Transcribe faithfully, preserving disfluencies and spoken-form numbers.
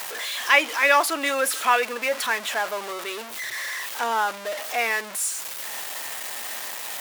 I, I also knew it was probably going to be a time travel movie. Um, and